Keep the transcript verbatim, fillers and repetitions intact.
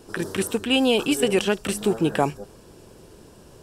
преступление и задержать преступника.